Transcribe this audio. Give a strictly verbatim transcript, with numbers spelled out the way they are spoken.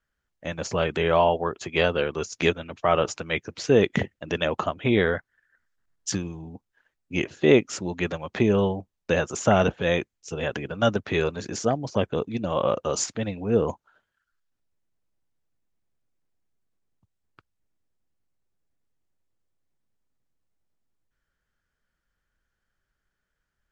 And it's like they all work together. Let's give them the products to make them sick, and then they'll come here to get fixed. We'll give them a pill that has a side effect, so they have to get another pill. And it's, it's almost like a, you know, a, a spinning wheel.